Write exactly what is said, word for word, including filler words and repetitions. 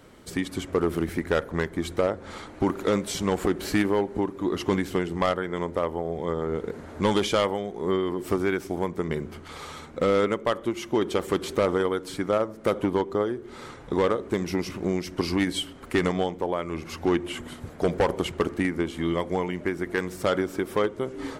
Para verificar como é que isto está, porque antes não foi possível, porque as condições do mar ainda não estavam, não deixavam fazer esse levantamento. Na parte dos biscoitos já foi testada a eletricidade, está tudo ok. Agora temos uns, uns prejuízos, pequena monta lá nos biscoitos, com portas partidas e alguma limpeza que é necessária ser feita,